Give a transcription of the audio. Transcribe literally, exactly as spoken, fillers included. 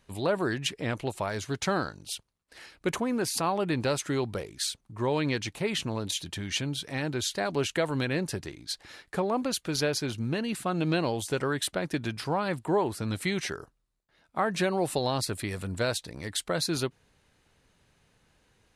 Leverage amplifies returns. Between the solid industrial base, growing educational institutions, and established government entities, Columbus possesses many fundamentals that are expected to drive growth in the future. Our general philosophy of investing expresses a